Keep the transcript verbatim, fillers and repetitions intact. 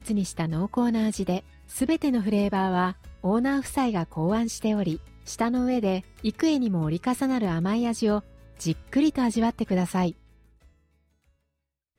にした濃厚な味で、すべてのフレーバーはオーナー夫妻が考案しており、舌の上で幾重にも折り重なる甘い味をじっくりと味わってください。